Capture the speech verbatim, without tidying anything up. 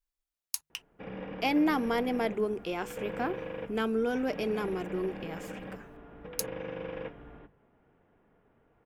En nam mane maduong' e Afrika? Nam Lolwe en nam maduong' e Afrika.